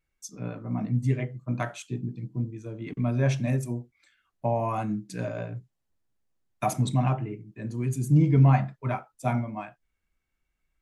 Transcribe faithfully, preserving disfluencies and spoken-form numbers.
äh, wenn man im direkten Kontakt steht mit dem Kunden vis-à-vis, immer sehr schnell so. Und äh, das muss man ablegen, denn so ist es nie gemeint. Oder sagen wir mal,